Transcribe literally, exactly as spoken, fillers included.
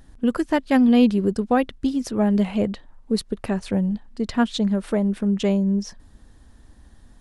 "Look at that young lady with the white beads around her head," whispered Catherine, detaching her friend from Jane's.